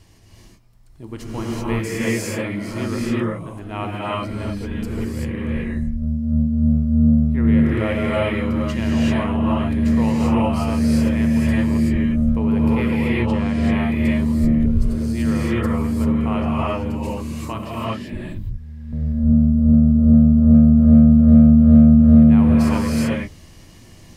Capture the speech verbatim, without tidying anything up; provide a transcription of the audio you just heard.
At which point the base settings zero zero and the knob knobs and input into the regulator. Here we have the audio to channel one to control the offset and amplitude, but with a cable jack, the amplitude goes to zero zero and put a positive voltage function in.